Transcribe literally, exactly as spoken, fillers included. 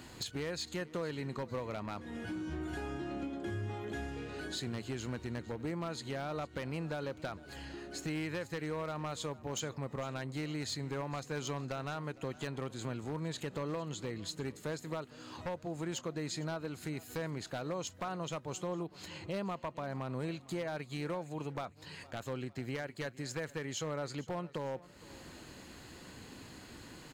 ες μπι ες και το ελληνικό πρόγραμμα. Συνεχίζουμε την εκπομπή μας για άλλα πενήντα λεπτά. Στη δεύτερη ώρα μας, όπως έχουμε προαναγγείλει, συνδεόμαστε ζωντανά με το κέντρο της Μελβούρνης και το Lonsdale Street Festival, όπου βρίσκονται οι συνάδελφοι Θέμης Καλός, Πάνος Αποστόλου, Έμα Παπαεμμανουήλ και Αργυρό Βουρδουμπά. Καθ' όλη τη διάρκεια της δεύτερης ώρας, λοιπόν, το